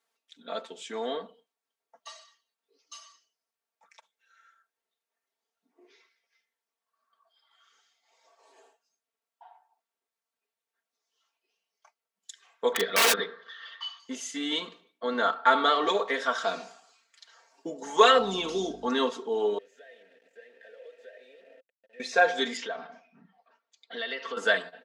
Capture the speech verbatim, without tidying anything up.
Là, attention. Ok, alors regardez. Ici, on a Amarlo et Chacham. Ugvar Niru, on est au, au usage de l'islam. La lettre Zayn.